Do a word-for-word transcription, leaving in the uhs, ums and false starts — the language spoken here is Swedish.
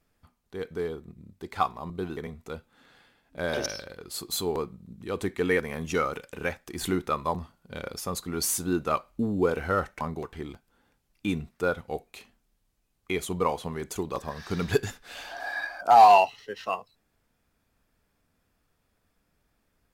Det, det, det kan han bevisligen inte. Eh, så, så jag tycker ledningen gör rätt i slutändan. Eh, sen skulle det svida oerhört om han går till Inter och är så bra som vi trodde att han kunde bli. Ja, för fan.